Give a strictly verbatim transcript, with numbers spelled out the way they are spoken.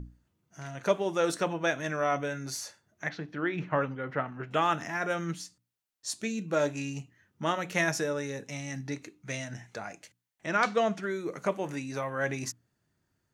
Uh, a couple of those, couple of Batman and Robins, actually three Harlem Globetrotters, Don Adams, Speed Buggy, Mama Cass Elliot, and Dick Van Dyke. And I've gone through a couple of these already.